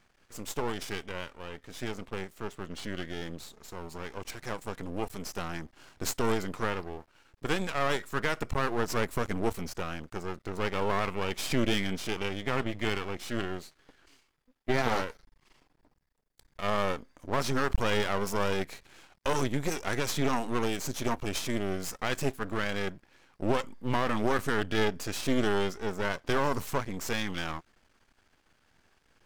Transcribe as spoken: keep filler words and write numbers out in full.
some story shit that, like, because she hasn't played first-person shooter games, so I was like, oh, check out fucking Wolfenstein. The story's incredible. But then I like, forgot the part where it's like fucking Wolfenstein, because there's like a lot of like shooting and shit there. You gotta be good at like shooters. Yeah. But, uh, watching her play, I was like, oh, you get, I guess you don't really, since you don't play shooters, I take for granted what Modern Warfare did to shooters is that they're all the fucking same now.